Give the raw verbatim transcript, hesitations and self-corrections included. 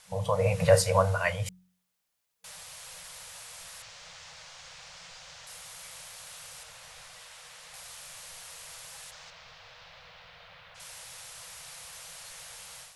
工作里面比较喜欢哪一些？